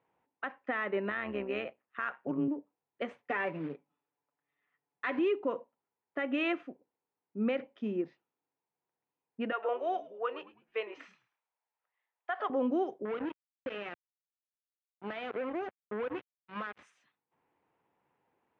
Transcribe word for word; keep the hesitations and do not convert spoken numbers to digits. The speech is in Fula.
ɓattade nange nge ha ɓurndu ɓeskage nge. Adiko tagefu Mercure. Ɗiɗaɓo ngu woni Venus. Tataɓo ngu woni Terre. Nayaɓo ngu woni Mars.